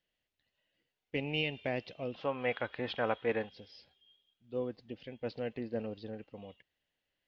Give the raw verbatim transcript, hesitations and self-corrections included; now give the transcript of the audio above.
Penny and Patch also make occasional appearances, though with different personalities than originally promoted.